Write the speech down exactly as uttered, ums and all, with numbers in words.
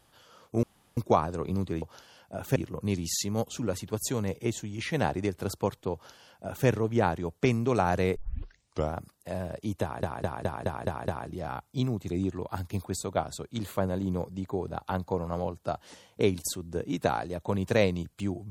Un, un quadro, inutile uh, fermarlo, nerissimo sulla situazione e sugli scenari del trasporto uh, ferroviario pendolare uh, Italia, Italia. Inutile dirlo anche in questo caso, il fanalino di coda ancora una volta è il Sud Italia, con i treni più